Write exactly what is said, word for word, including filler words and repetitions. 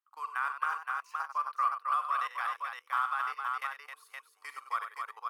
को नाममा नाममा पत्र नबनेका कामाले दिनु पर्यो